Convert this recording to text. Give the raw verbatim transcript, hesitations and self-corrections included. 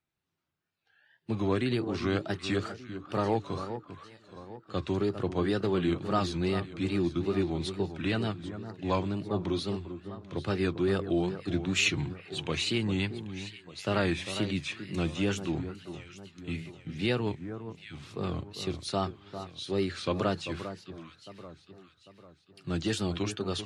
Мы говорили уже о тех пророках, которые проповедовали в разные периоды Вавилонского плена, главным образом проповедуя о грядущем спасении, стараясь вселить надежду и веру в сердца своих собратьев, надежда на то, что Господь